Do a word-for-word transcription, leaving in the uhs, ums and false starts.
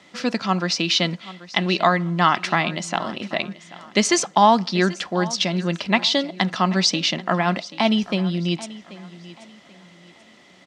for the conversation, and we are not trying to sell anything. This is all geared towards genuine connection and conversation around anything you need.